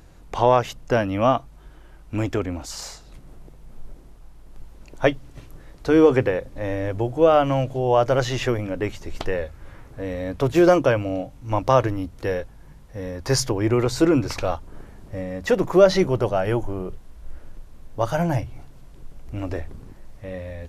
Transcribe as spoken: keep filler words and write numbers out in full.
パワーヒッターには向いております。はい、というわけで、えー、僕はあのこう新しい商品ができてきて、えー、途中段階も、まあ、パールに行って、えー、テストをいろいろするんですが、えー、ちょっと詳しいことがよくわからないので、え